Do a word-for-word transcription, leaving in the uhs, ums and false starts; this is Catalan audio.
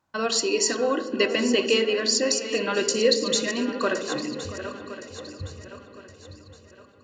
l'ordinador sigui segur depèn de que diverses tecnologies funcionin correctament.